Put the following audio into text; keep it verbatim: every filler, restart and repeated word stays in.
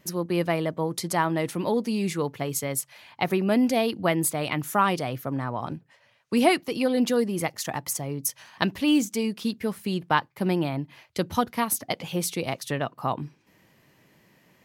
will be available to download from all the usual places every Monday, Wednesday and Friday from now on. We hope that you'll enjoy these extra episodes, and please do keep your feedback coming in to podcast at history extra dot com.